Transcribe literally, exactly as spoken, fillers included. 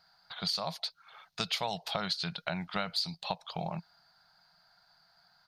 Microsoft, the troll posted and grabbed some popcorn.